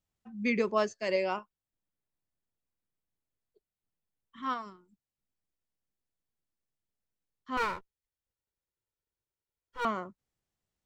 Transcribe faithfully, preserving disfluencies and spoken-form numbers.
Video pause करेगा। हाँ। हाँ। हाँ।